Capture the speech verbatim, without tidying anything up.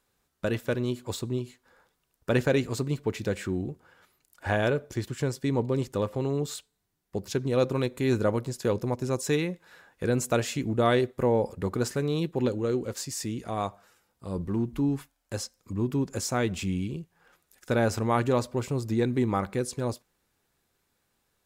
periferních osobních, periferích osobních počítačů, her, příslušenství mobilních telefonů, spotřební elektroniky, zdravotnictví a automatizaci. Jeden starší údaj pro dokreslení podle údajů F C C a Bluetooth, Bluetooth S I G, které shromáždila společnost D N B Markets, měla